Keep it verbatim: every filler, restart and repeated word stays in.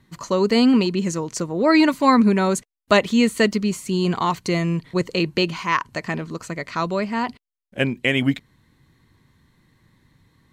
clothing, maybe his old Civil War uniform, who knows. But he is said to be seen often with a big hat that kind of looks like a cowboy hat. And Annie, we